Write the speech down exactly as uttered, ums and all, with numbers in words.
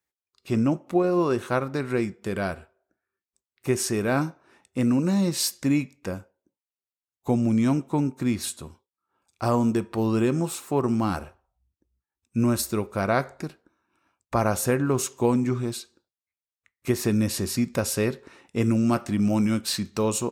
que no puedo dejar de reiterar, que será en una estricta comunión con Cristo, a donde podremos formar nuestro carácter para ser los cónyuges que se necesita ser en un matrimonio exitoso